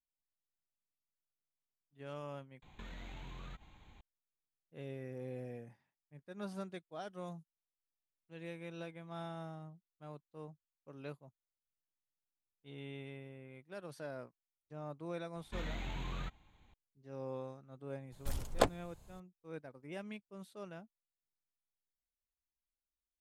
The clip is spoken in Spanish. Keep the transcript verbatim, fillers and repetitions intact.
Yo en mi eh, Nintendo sesenta y cuatro diría que es la que más me gustó por lejos. Y claro, o sea, yo no tuve la consola, yo no tuve ni Super Nintendo ni una cuestión, tuve tardía mi consola